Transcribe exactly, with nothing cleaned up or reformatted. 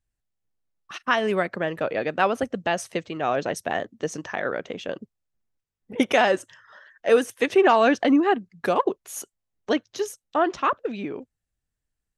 Highly recommend Goat Yoga. That was like the best fifteen dollars I spent this entire rotation, because it was fifteen dollars and you had goats like just on top of you.